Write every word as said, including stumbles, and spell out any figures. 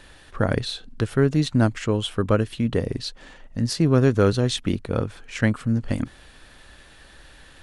Price, defer these nuptials for but a few days, and see whether those I speak of shrink from the payment.